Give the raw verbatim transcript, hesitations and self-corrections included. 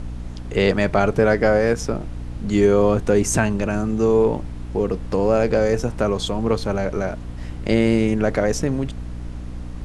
eh, me parte la cabeza. Yo estoy sangrando por toda la cabeza hasta los hombros. O sea, la, la- en la cabeza hay mucho